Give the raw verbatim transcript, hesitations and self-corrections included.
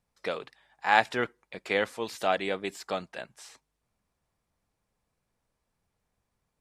code after a careful study of its contents.